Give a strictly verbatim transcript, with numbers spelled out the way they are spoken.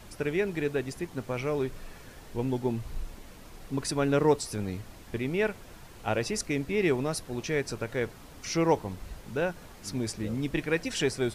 Австро-Венгрия, да, действительно, пожалуй, во многом максимально родственный пример. А Российская империя у нас получается такая в широком, да, смысле, не прекратившая свою